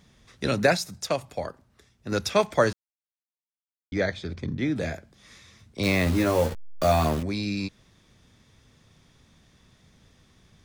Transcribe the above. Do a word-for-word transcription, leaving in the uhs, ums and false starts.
You know, that's the tough part. And the tough part is you actually can do that. And, you know, um, we